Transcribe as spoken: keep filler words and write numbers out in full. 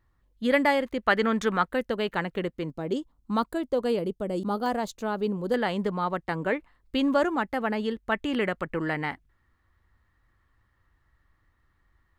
இரண்டாயிரத்தி பதினொன்று மக்கள் தொகை கணக்கெடுப்பின்படி, மக்கள் தொகை அடிப்படை மகாராஷ்டிராவின் முதல் ஐந்து மாவட்டங்கள் பின்வரும் அட்டவணையில் பட்டியலிடப்பட்டுள்ளன.